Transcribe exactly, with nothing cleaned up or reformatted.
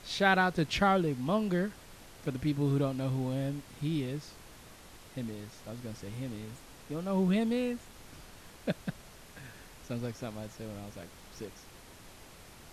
Shout out to Charlie Munger. For the people who don't know who him he is. Him is. I was going to say him is. You don't know who him is? Sounds like something I'd say when I was like six.